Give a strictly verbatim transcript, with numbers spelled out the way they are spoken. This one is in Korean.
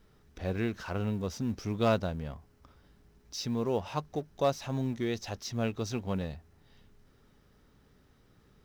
배를 가르는 것은 불가하다며 침으로 학곡과 사문교에 자침할 것을 권해